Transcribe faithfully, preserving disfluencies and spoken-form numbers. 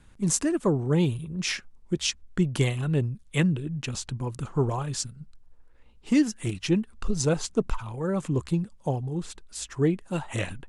Instead of a range which began and ended just above the horizon, his agent possessed the power of looking almost straight ahead,